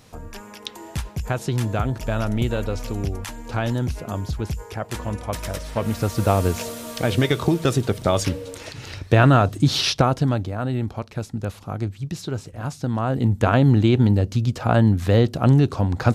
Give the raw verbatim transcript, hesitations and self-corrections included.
Herzlichen Dank, Bernhard Meder, dass du teilnimmst am Swiss Capricorn Podcast. Freut mich, dass du da bist. Ja, ist mega cool, dass ich da sein darf. Bernhard, ich starte mal gerne den Podcast mit der Frage, wie bist du das erste Mal in deinem Leben in der digitalen Welt angekommen? Kannst